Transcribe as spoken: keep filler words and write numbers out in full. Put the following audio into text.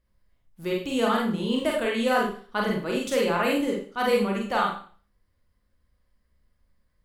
வெட்டியான் நீண்ட கழியால் அதன் வயிற்றை அறைந்து அதை மடித்தான்.